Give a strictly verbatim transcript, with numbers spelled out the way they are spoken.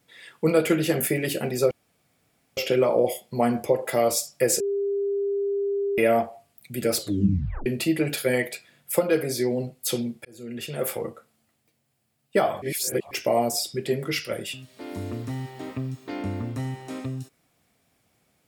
Und natürlich empfehle ich an dieser Stelle auch meinen Podcast S R, wie das Buch den Titel trägt, von der Vision zum persönlichen Erfolg. Ja, viel Spaß mit dem Gespräch.